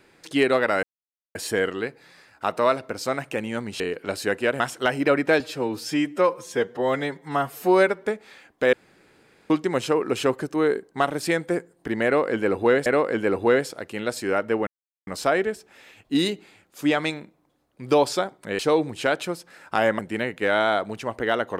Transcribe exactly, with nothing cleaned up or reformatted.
quiero agradecerle a todas las personas que han ido a mi show. La ciudad que además la gira ahorita del showcito se pone más fuerte, pero el último show, los shows que estuve más recientes, primero el de los jueves, primero el de los jueves aquí en la ciudad de Buenos Aires, y fui a Mendoza, eh, shows muchachos, además tiene que queda mucho más pegada la cordillera.